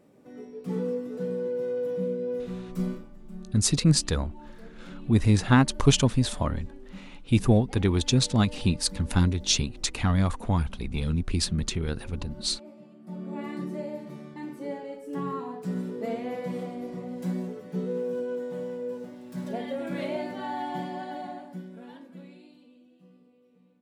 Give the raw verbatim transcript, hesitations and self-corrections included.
And sitting still, with his hat pushed off his forehead, he thought that it was just like Heat's confounded cheek to carry off quietly the only piece of material evidence.